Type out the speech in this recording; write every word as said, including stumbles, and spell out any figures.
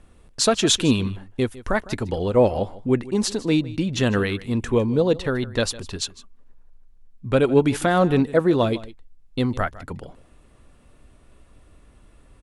Such a scheme, if practicable at all, would instantly degenerate into a military despotism. But it will be found in every light impracticable.